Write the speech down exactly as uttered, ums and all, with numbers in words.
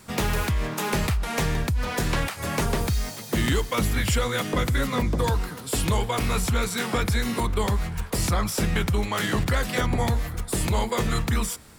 Ее повстречал я по венам ток, снова на связи в один гудок. Сам себе думаю, как я мог, снова влюбился